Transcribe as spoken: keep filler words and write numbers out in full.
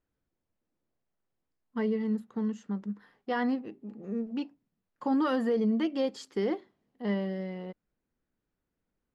Hayır, henüz konuşmadım. Yani bir bir konu özelinde geçti.